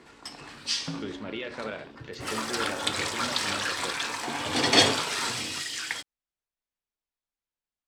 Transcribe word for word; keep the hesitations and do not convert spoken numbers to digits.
Luis María Cabral, presidente de la Asociación Nacional de Jueces.